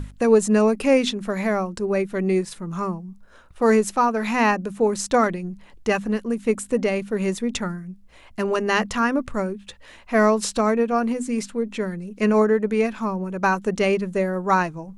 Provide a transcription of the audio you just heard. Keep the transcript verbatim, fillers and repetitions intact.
There was no occasion for Harold to wait for news from home, for his father had, before starting, definitely fixed the day for his return, and when that time approached, Harold started on his eastward journey in order to be at home at about the date of their arrival.